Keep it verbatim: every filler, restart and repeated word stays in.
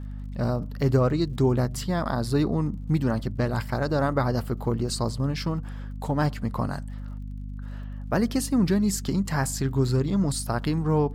اداره دولتی هم اعضای اون میدونن که بالاخره دارن به هدف کلی سازمانشون کمک میکنن. ولی کسی اونجا نیست که این تاثیرگذاری مستقیم رو